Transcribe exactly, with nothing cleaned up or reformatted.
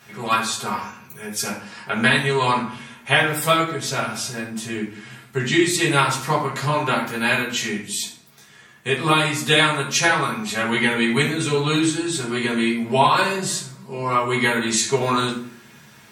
lifestyle. It's a, a manual on how to focus us and to produce in us proper conduct and attitudes. It lays down the challenge. Are we going to be winners or losers? Are we going to be wise or are we going to be scorners